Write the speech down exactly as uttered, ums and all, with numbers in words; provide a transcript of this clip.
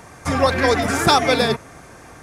Road County sample it.